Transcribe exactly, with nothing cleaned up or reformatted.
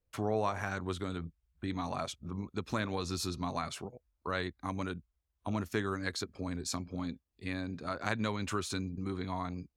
role I had was going to be my last, the, the plan was this is my last role, right? I'm going to, I'm going to figure an exit point at some point. And I, I had no interest in moving on